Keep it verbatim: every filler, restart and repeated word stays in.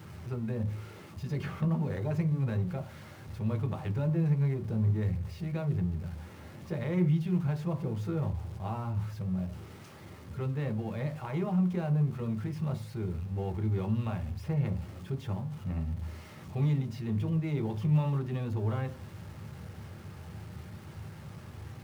그런데 진짜 결혼하고 애가 생기고 나니까 정말 그 말도 안 되는 생각이었다는 게 실감이 됩니다. 진짜 애 위주로 갈 수밖에 없어요. 아 정말. 그런데 뭐 애, 아이와 함께하는 그런 크리스마스 뭐 그리고 연말, 새해 좋죠. 네. 공일이칠 님 쫑디 워킹맘으로 지내면서 올 한해